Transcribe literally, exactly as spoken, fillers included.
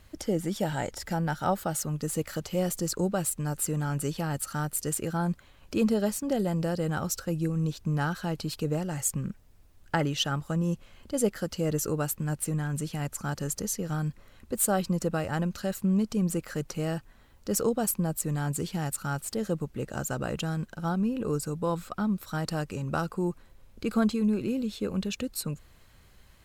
Die Sicherheit kann nach Auffassung des Sekretärs des Obersten Nationalen Sicherheitsrats des Iran die Interessen der Länder der Nahostregion nicht nachhaltig gewährleisten. Ali Shamkhani, der Sekretär des Obersten Nationalen Sicherheitsrates des Iran, bezeichnete bei einem Treffen mit dem Sekretär des Obersten Nationalen Sicherheitsrats der Republik Aserbaidschan, Ramil Osobov, am Freitag in Baku die kontinuierliche Unterstützung